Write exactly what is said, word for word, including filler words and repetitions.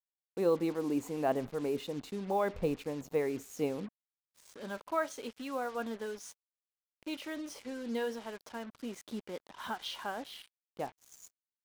We will be releasing that information to more patrons very soon. And of course, if you are one of those patrons who knows ahead of time, please keep it hush-hush. Yes.